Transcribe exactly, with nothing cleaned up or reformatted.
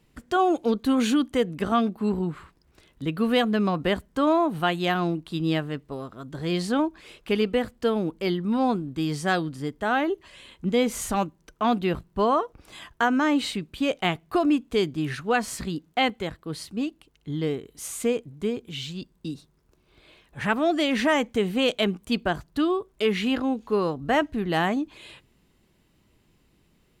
Berton ont toujours été de grands gourous. Les gouvernements Berton, voyant qu'il n'y avait pas de raison que les Berton et le monde des autres États ne s'endurent pas, à main sur pied un comité des joailleries intercosmiques, le C D J I. J'avons déjà été V M T partout et j'irai encore bien plus loin.